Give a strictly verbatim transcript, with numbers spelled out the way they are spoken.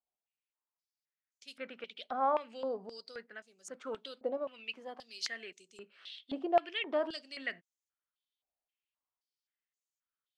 ठीक है, ठीक है, ठीक है। हाँ, वो वो तो इतना फ़ेमस है, छोटे होते ना मैं मम्मी के साथ हमेशा लेती थी। लेकिन अब ना डर लगने लग